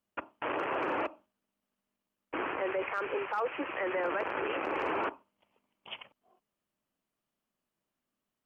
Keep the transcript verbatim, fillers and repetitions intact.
And they come in pouches and they're wet.